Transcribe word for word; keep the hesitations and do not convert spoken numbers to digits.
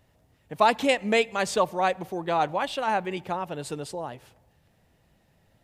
If I can't make myself right before God, why should I have any confidence in this life?